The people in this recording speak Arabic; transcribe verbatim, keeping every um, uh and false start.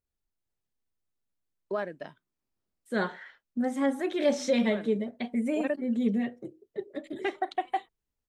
وردة. صح، بس حاساكي غشيها وردة. كده، حسيت وردة. كده.